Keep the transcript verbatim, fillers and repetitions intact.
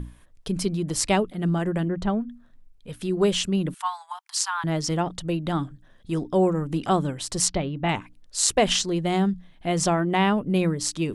continued the scout in a muttered undertone. "If you wish me to follow up the sign as it ought to be done, you'll order the others to stay back, 'specially them as are now nearest you."